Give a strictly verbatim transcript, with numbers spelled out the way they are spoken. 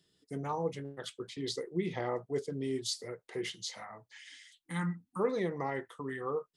the knowledge and expertise that we have with the needs that patients have. And early in my career,